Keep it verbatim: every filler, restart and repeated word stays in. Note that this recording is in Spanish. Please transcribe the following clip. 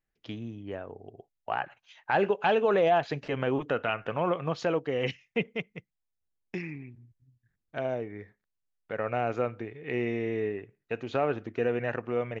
Quilla o vale. Algo, algo le hacen que me gusta tanto, no, lo- no sé lo que es. Ay, Dios. Pero nada, Santi, eh, ya tú sabes, si tú quieres venir a República Dominicana,